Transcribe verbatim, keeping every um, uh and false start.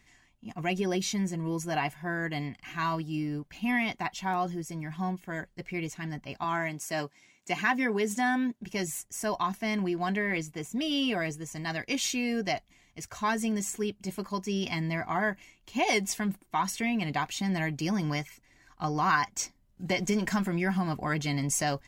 you know, regulations and rules that I've heard, and how you parent that child who's in your home for the period of time that they are. And so to have your wisdom, because so often we wonder, is this me, or is this another issue that is causing the sleep difficulty? And there are kids from fostering and adoption that are dealing with a lot that didn't come from your home of origin. And so